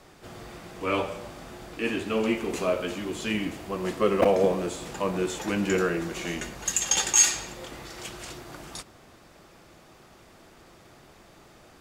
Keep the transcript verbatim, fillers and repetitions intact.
Well, it is no eco-flap, as you will see when we put it all on this on this wind generating machine.